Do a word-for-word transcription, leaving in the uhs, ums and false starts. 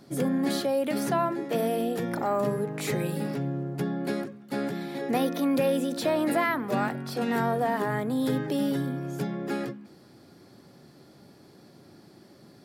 In the shade of some big old tree, making daisy chains and watching all the honeybees.